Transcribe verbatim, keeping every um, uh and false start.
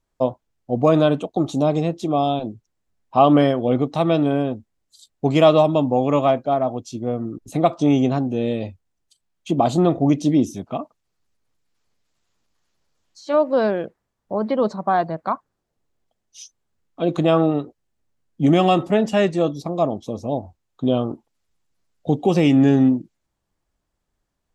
어, 어버이날이 조금 지나긴 했지만 다음에 월급 타면은 고기라도 한번 먹으러 갈까라고 지금 생각 중이긴 한데 혹시 맛있는 고깃집이 있을까? 지역을 어디로 잡아야 될까? 아니 그냥 유명한 프랜차이즈여도 상관없어서 그냥 곳곳에 있는